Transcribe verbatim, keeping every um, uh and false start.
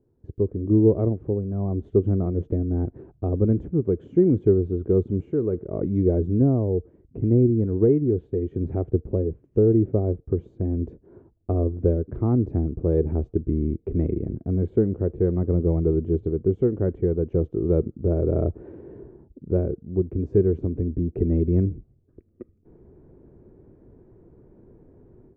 Facebook and Google. I don't fully know. I'm still trying to understand that. Uh, but in terms of like streaming services goes, I'm sure like uh, you guys know, Canadian radio stations have to play thirty-five percent of their content played has to be Canadian. And there's certain criteria. I'm not going to go into the gist of it. There's certain criteria that just that that uh, that would consider something be Canadian.